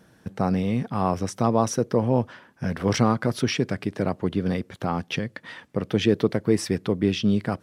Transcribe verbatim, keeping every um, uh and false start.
Tany a zastává se toho dvořáka, což je taky teda podivnej ptáček, protože je to takový světoběžník a